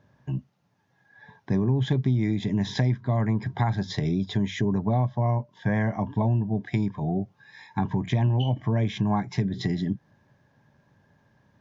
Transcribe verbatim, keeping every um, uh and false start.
They will also be used in a safeguarding capacity to ensure the welfare of vulnerable people and for general operational activities in